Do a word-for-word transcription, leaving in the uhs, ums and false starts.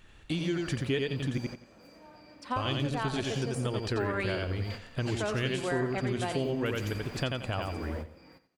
Eager to get into the find his position at the military academy and was transferred to his full regiment, the tenth Cavalry.